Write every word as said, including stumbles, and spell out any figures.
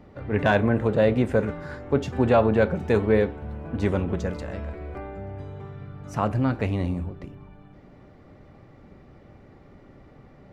Retirement हो जाएगी, फिर कुछ पूजा वूजा करते हुए जीवन गुजर जाएगा। साधना कहीं नहीं होती।